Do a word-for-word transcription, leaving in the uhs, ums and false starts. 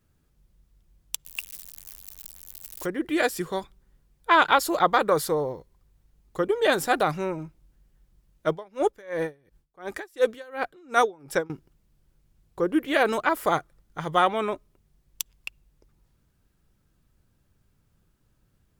Kwadu dua si hɔ a aso aba dɔsɔɔ. Kwadu mmiɛnsa da ho. Ɛbɔ ho pɛɛ. Kwan kɛseɛ biara nna wɔn ntam. Kwadu dua no afa ahabammono.